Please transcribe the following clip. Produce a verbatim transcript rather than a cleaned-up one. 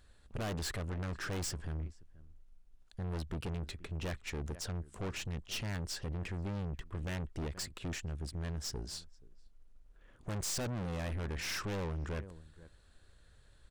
But I discovered no trace of him, and was beginning to conjecture that some fortunate chance had intervened to prevent the execution of his menaces, when suddenly I heard a shrill and dreadful